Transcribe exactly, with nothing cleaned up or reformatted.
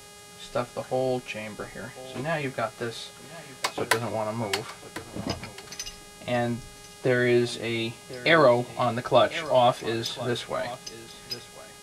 stuff the whole chamber here. So now you've got this so it doesn't want to move. And there is a arrow on the clutch. Off is this way.